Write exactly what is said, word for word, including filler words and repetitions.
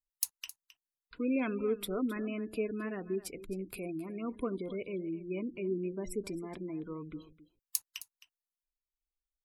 William Ruto, mane en ker mar abich e piny Kenya, ne opuonjore e wi yien e University mar Nairobi.